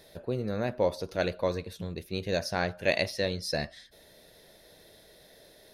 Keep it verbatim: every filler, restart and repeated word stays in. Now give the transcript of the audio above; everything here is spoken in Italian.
quindi non è posta tra le cose che sono definite da Sartre essere in sé,